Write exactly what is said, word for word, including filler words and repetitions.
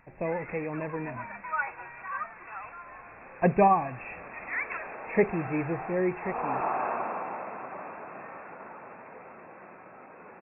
So, okay, you'll never know. A dodge. Tricky, Jesus, very tricky.